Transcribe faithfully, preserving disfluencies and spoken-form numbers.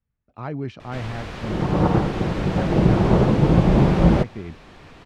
I wish I had a decade